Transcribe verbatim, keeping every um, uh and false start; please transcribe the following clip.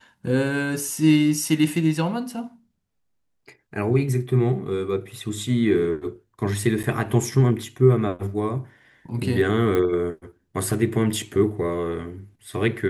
Euh, c'est, c'est l'effet des hormones, ça? Alors oui, exactement. Euh, bah, puis c'est aussi euh, quand j'essaie de faire attention un petit peu à ma voix, ou Ok. bien euh, bon, ça dépend un petit peu quoi. Euh, C'est vrai que